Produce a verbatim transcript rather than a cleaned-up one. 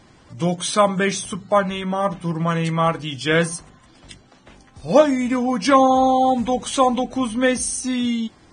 doksan beş Süper Neymar, durma Neymar diyeceğiz. Haydi hocam, doksan dokuz Messi.